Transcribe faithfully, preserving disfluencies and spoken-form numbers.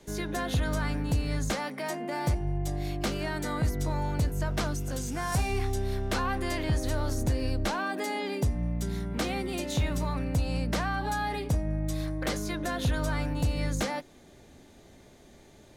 Тебя желание загадай, и оно исполнится, просто знай. Падали звезды, падали, мне ничего не говори. Про себя желание загадай.